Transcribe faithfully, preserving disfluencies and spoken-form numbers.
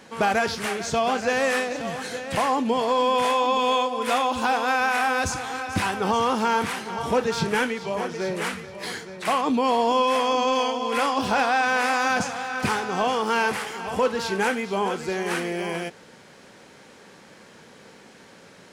برش میسازه تا مولا هست، تنها هم خودش نمیبازه. تا مولا هست تنها هم خودش نمیبازه.